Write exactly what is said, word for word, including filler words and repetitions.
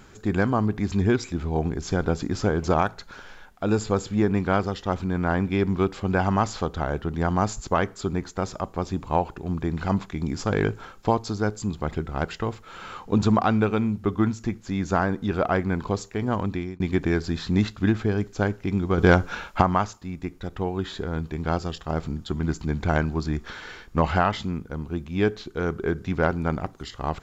Das Dilemma mit diesen Hilfslieferungen ist ja, dass Israel sagt, alles, was wir in den Gazastreifen hineingeben, wird von der Hamas verteilt. Und die Hamas zweigt zunächst das ab, was sie braucht, um den Kampf gegen Israel fortzusetzen, zum Beispiel Treibstoff. Und zum anderen begünstigt sie seine, ihre eigenen Kostgänger und derjenige, der sich nicht willfährig zeigt gegenüber der Hamas, die diktatorisch äh, den Gazastreifen, zumindest in den Teilen, wo sie noch herrschen, ähm, regiert, äh, die werden dann abgestraft.